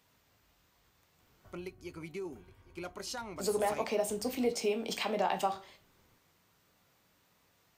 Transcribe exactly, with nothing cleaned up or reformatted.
Also gemerkt, okay, das sind so viele Themen, ich kann mir da einfach